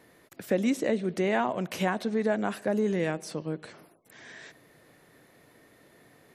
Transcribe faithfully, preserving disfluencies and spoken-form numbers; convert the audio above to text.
verließ er Judäa und kehrte wieder nach Galiläa zurück.